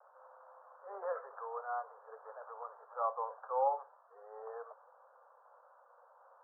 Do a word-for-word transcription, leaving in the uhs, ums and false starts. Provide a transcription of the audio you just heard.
Hey, how's it going, Andy? Here again, everyone, guitar dot com. Um,